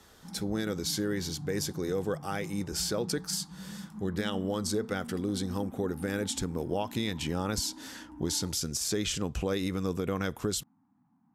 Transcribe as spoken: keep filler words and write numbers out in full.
to win or the series is basically over, that is the Celtics. We're down one zip after losing home court advantage to Milwaukee, and Giannis with some sensational play, even though they don't have Chris